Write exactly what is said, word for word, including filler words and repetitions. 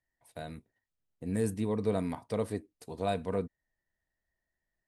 فاهم؟ الناس دي برضو لما احترفت وطلعت بره